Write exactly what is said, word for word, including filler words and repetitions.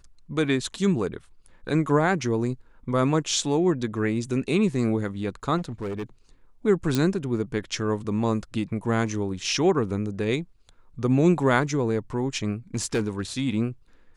but is cumulative, and gradually, by much slower degrees than anything we have yet contemplated, we are presented with a picture of the month getting gradually shorter than the day, the moon gradually approaching instead of receding,